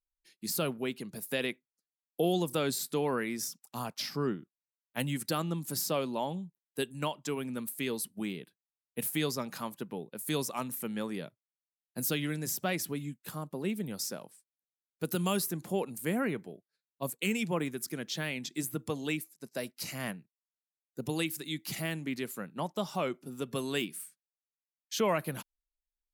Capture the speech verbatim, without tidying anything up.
You're so weak and pathetic. All of those stories are true. And you've done them for so long that not doing them feels weird. It feels uncomfortable. It feels unfamiliar. And so you're in this space where you can't believe in yourself. But the most important variable of anybody that's going to change is the belief that they can. The belief that you can be different. Not the hope, the belief. Sure, I can